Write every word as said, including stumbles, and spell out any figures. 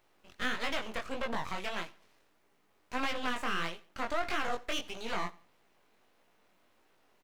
อ่ะแล้วเดี๋ยวมึงจะขึ้นไปบอกเขายังไงทำไมมึงมาสายขอโทษค่ะรถติดอย่างนี้เหรอ